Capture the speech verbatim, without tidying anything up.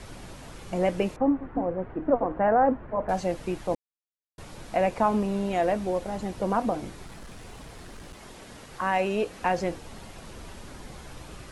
Ela é bem famosa aqui. Pronto, ela é boa pra gente tomar. Ela é calminha, ela é boa pra gente tomar banho. Aí a gente